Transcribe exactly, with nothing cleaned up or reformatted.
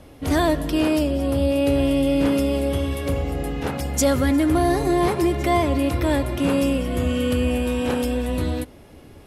थके जवन मान कर काके